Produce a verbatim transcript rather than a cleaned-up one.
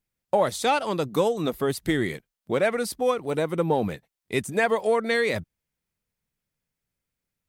Or a shot on the goal in the first period. Whatever the sport, whatever the moment. It's never ordinary at